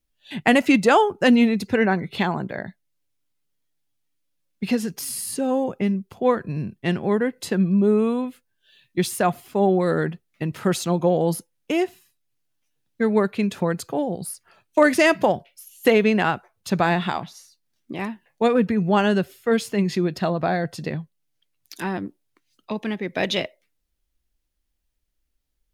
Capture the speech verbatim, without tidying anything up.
And if you don't, then you need to put it on your calendar. Because it's so important in order to move yourself forward in personal goals if you're working towards goals. For example, saving up to buy a house. Yeah. What would be one of the first things you would tell a buyer to do? Um, open up your budget.